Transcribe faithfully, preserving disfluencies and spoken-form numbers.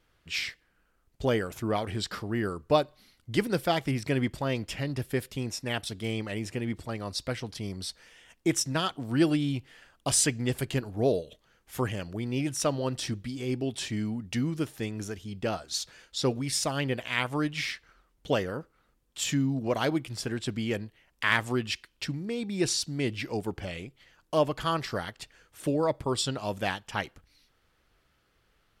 player throughout his career. But given the fact that he's going to be playing ten to fifteen snaps a game and he's going to be playing on special teams, it's not really a significant role for him. We needed someone to be able to do the things that he does. So we signed an average player to what I would consider to be an average to maybe a smidge overpay of a contract for a person of that type.